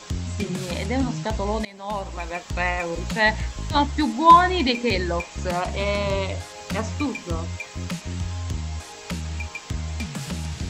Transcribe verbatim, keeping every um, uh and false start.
Sì, ed è uno scatolone enorme per tre euro, cioè sono più buoni dei Kellogg's, è, è assurdo.